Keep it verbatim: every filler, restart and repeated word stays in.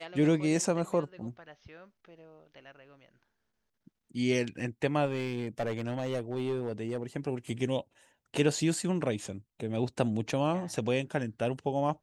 A lo Yo creo mejor que esa en términos mejor, de po. comparación, pero te la recomiendo. Y el, el tema de, para que no me haya cuello de botella, por ejemplo, porque quiero, quiero sí o sí un Ryzen, que me gustan mucho más, Ya. se pueden calentar un poco más